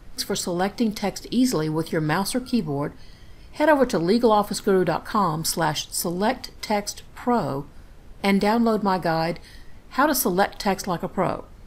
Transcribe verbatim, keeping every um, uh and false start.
For selecting text easily with your mouse or keyboard, head over to LegalOffice Guru dot com slash select text pro and download my guide, How to Select Text Like a Pro.